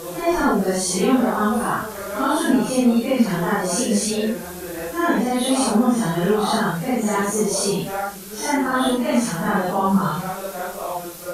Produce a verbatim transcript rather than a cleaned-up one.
配合我们的使用的方法，帮助你建立更强大的信心，让你在追求梦想的路上更加自信，散发出更强大的光芒。